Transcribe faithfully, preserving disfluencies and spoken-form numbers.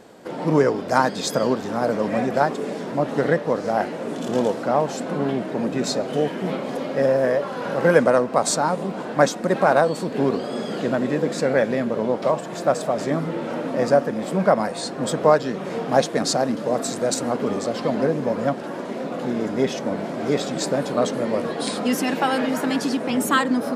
crueldade extraordinária da humanidade, mas do que recordar o Holocausto, como disse há pouco, é relembrar o passado, mas preparar o futuro. Porque na medida que você relembra o Holocausto, o que está se fazendo é exatamente nunca mais. Não se pode mais pensar em hipóteses dessa natureza. Acho que é um grande momento que neste, neste instante nós comemoramos. E o senhor falando justamente de pensar no futuro,